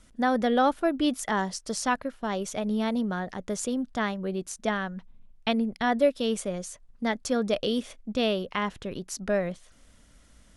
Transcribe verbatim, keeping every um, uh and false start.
Now the law forbids us to sacrifice any animal at the same time with its dam, and in other cases, not till the eighth day after its birth.